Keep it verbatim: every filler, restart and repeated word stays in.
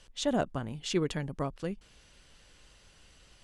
"Shut up, Bunny," she returned abruptly.